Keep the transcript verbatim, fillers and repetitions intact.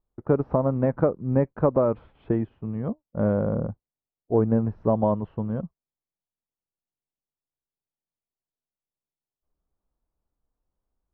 yukarı sana ne ka ne kadar şey sunuyor? Ee, oynanış zamanı sunuyor.